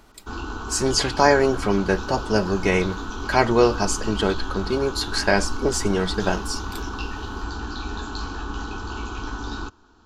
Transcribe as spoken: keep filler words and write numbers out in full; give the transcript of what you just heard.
Since retiring from the top-level game, Cardwell has enjoyed continued success in seniors events.